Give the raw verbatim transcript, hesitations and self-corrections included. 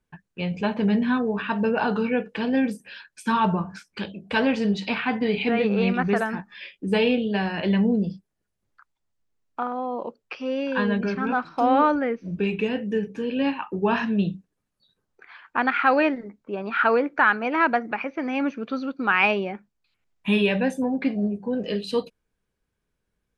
يعني طلعت منها وحابة بقى أجرب كالرز صعبة، كالرز مش أي حد بيحب زي إنه ايه مثلا؟ يلبسها. زي ال- الليموني. اه اوكي، أنا مش انا جربته خالص. بجد طلع وهمي. انا حاولت يعني حاولت اعملها، بس بحس ان هي مش بتظبط معايا. هي بس ممكن يكون الصوت